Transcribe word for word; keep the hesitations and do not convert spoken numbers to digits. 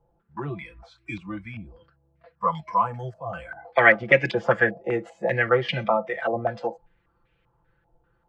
Brilliance is revealed from Primal Fire. Alright, you get the gist of it. It's a narration about the elemental